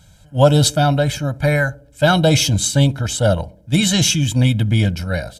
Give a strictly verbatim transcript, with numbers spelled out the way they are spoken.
What is foundation repair? Foundations sink or settle. These issues need to be addressed.